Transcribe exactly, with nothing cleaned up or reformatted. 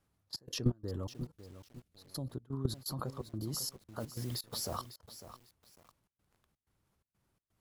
sept chemin des Landes, soixante-douze, cent quatre-vingt-dix à Brésil-sur-Sarthe.